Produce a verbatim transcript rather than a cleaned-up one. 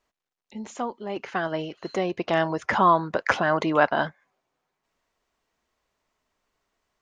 In Salt Lake Valley, the day began with calm but cloudy weather.